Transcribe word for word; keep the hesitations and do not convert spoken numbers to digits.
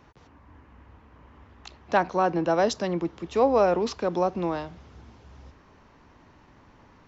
так ладно давай что нибудь путевое русское блатное